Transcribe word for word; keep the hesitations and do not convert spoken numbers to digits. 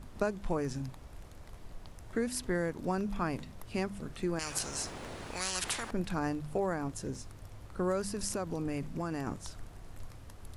Bug poison. Proof spirit, one pint. Camphor, two ounces. Oil of turpentine, four ounces. Corrosive sublimate, one ounce.